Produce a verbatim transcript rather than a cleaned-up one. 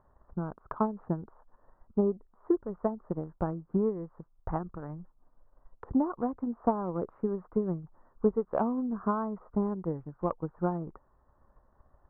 Snort's conscience, made supersensitive by years of pampering, could not reconcile what she was doing with its own high standard of what was right.